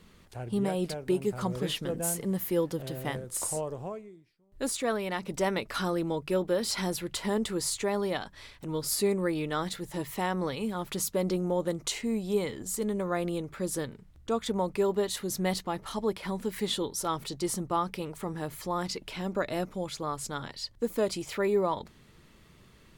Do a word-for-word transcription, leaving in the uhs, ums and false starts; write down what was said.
He made big accomplishments in the field of defence. Australian academic Kylie Moore-Gilbert has returned to Australia and will soon reunite with her family after spending more than two years in an Iranian prison. Doctor Moore-Gilbert was met by public health officials after disembarking from her flight at Canberra Airport last night. The thirty-three-year-old